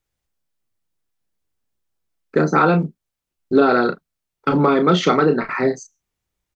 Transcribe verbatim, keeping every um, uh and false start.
كاس عالم. لا لا لا، هم هيمشوا عماد النحاس.